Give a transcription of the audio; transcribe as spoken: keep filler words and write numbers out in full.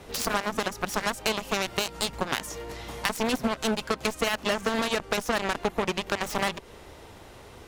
humanos de las personas L G B T I Q más. Asimismo, indicó que este atlas da un mayor peso al marco jurídico nacional